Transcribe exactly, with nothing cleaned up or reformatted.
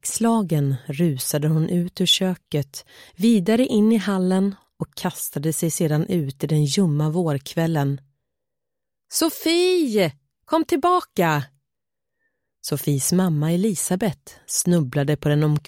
Skräckslagen rusade hon ut ur köket, vidare in i hallen och kastade sig sedan ut i den ljumma vårkvällen. Sofie, kom tillbaka! Sofies mamma Elisabeth snubblade på den